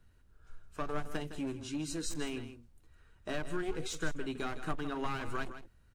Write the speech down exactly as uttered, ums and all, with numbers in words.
Father, I thank you in Jesus' name. Every extremity, God, coming alive right